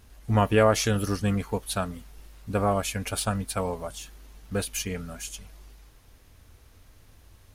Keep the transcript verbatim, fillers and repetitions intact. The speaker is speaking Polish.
Umawiała się z różnymi chłopcami, dawała się czasami całować, bez przyjemności.